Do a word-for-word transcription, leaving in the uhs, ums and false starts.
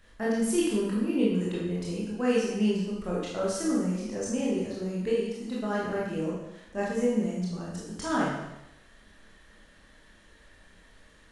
And in seeking communion with the divinity, the ways and means of approach are assimilated as nearly as may be to the divine ideal that is in men's minds at the time.